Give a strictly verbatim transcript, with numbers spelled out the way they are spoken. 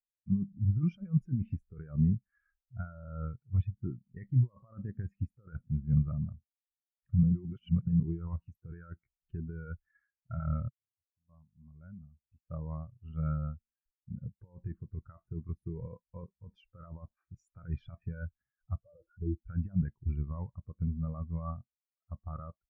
wzruszającymi historiami. Właśnie to, jaki był aparat, jaka jest historia z tym związana. No i długo jeszcze mnie ujęła historia, kiedy Malena pisała, że po tej fotokawce po prostu odszperała w starej szafie aparat, który pradziadek używał, a potem znalazła aparat,